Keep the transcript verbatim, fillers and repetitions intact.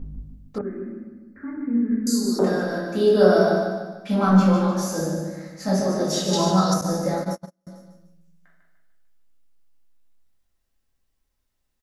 我的第一个乒乓球老师，算是我的启蒙老师这样子。